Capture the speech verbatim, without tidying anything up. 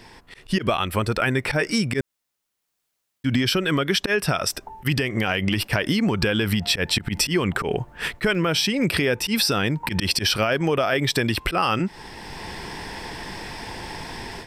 Hier beantwortet eine K I, die du dir schon immer gestellt hast. Wie denken eigentlich K I-Modelle wie ChatGPT und Co.? Können Maschinen kreativ sein, Gedichte schreiben oder eigenständig planen?